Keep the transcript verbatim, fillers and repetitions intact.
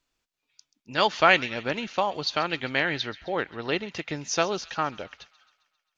No finding of any fault was found in Gomery's report relating to Kinsella's conduct.